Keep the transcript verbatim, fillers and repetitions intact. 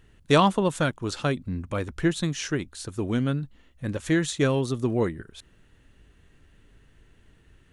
The awful effect was heightened by the piercing shrieks of the women and the fierce yells of the warriors.